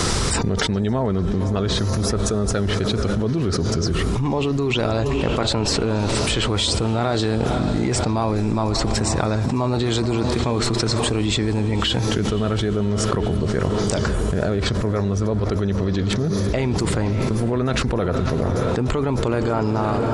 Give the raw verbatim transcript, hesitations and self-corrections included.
Znaczy, no nie mały, no znaleźć się w tym setce na całym świecie to chyba duży sukces już. Może duży, ale ja patrząc w przyszłość, to na razie jest to mały, mały sukces, ale mam nadzieję, że dużo tych małych sukcesów przerodzi się w jeden większy. Czyli to na razie jeden z kroków dopiero. Tak. A jak się program nazywa, bo tego nie powiedzieliśmy? Aim to Fame. To w ogóle na czym polega ten program? Ten program polega na